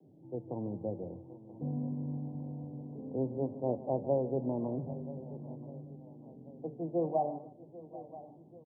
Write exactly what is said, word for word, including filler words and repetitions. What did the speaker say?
It's only bigger. Is this a, a very good memory? This is your wedding.